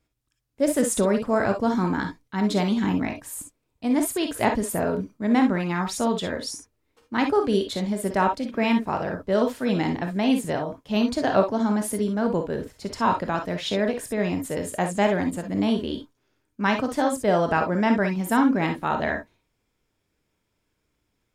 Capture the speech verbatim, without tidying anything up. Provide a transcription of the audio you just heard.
This is StoryCorps Oklahoma. I'm Jenny Heinrichs. In this week's episode, Remembering Our Soldiers, Michael Beach and his adopted grandfather, Bill Freeman of Maysville, came to the Oklahoma City mobile booth to talk about their shared experiences as veterans of the Navy. Michael tells Bill about remembering his own grandfather